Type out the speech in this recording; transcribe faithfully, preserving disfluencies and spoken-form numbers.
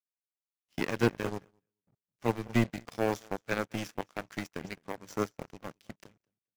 He added there would probably be calls for penalties for countries that make promises but do not keep them.